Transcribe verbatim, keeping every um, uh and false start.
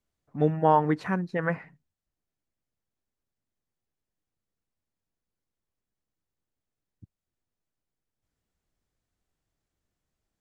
มุมมองวิชั่นใช่ไหม